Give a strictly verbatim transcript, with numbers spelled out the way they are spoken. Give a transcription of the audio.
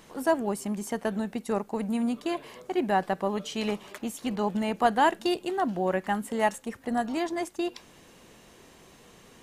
За восемьдесят одну пятерку в дневнике ребята получили и съедобные подарки, и наборы канцелярских принадлежностей,